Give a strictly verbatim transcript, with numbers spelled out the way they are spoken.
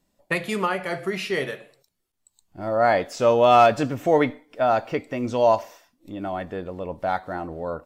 Thank you, Mike. I appreciate it. All right. So uh, just before we uh, kick things off, you know, I did a little background work